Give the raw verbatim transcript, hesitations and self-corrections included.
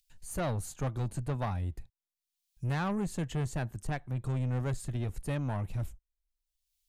cells struggle to divide. Now researchers at the Technical University of Denmark have